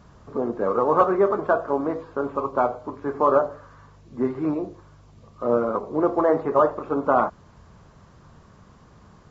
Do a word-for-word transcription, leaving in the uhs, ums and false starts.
podem treure. Aleshores jo he pensat que el més encertat potser fora llegir eh, una ponència que vaig presentar